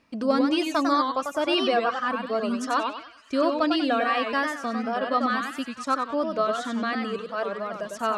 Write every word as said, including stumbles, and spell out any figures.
द्वन्द्वीसँग कसरी व्यवहार गरिन्छ त्यो पनि लडाईका सन्दर्भमा शिक्षकको दर्शनमा निर्भर गर्दछ।